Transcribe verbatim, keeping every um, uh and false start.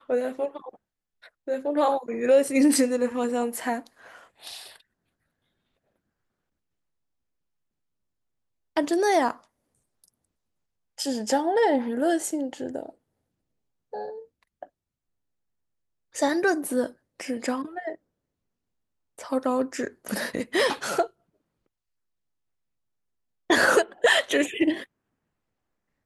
我在疯狂，我在疯狂往娱乐性质那个方向猜。啊！真的呀，纸张类娱乐性质的，三个字，纸张类，草稿纸不对，就是